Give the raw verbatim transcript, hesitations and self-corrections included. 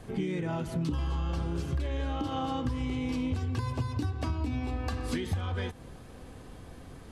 Quieras más que a mí, si sabes.